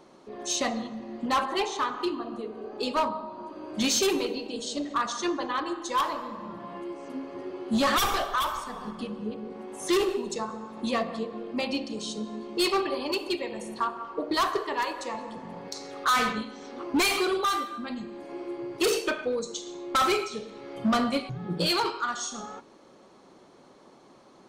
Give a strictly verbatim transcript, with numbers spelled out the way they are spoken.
शनि नवग्रह शांति मंदिर एवं ऋषि मेडिटेशन आश्रम बनाने जा रहे हैं। यहाँ पर आप सभी के लिए फ्री पूजा, यज्ञ, मेडिटेशन एवं रहने की व्यवस्था उपलब्ध कराई जाएगी। आइए मैं गुरु मां रुक्मणी इस प्रपोज्ड पवित्र मंदिर एवं आश्रम